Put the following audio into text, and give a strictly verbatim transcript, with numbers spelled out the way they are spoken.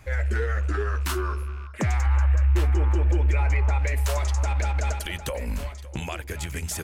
O grave tá bem forte, tá bem forte. Triton, marca de vencedor.